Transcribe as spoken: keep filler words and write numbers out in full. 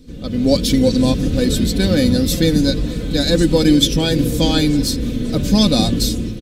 I've been watching what the marketplace was doing. I was feeling that you know, everybody was trying to find a product